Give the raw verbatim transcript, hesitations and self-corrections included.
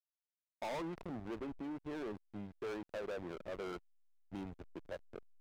all you can really do here is be very tight on your other means of detection.